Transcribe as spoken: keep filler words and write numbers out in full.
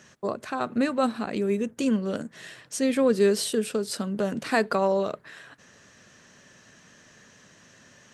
说它没有办法有一个定论，所以说我觉得试错成本太高了。